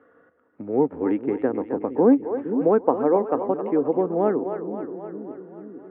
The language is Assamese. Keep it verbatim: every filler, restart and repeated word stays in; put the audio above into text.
মোৰ ভৰি কেইটা নকপাকৈ মই পাহাৰৰ কাষত থিয় হ'ব নোৱাৰো।